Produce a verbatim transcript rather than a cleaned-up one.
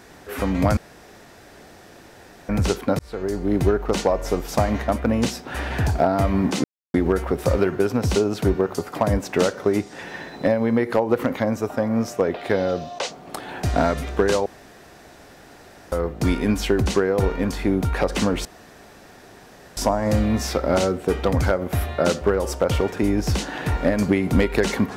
from one. If necessary, we work with lots of sign companies. Um, we work with other businesses. We work with clients directly, and we make all different kinds of things like uh, uh, Braille. Uh, we insert Braille into customers' signs uh, that don't have uh, Braille specialties, and we make a complete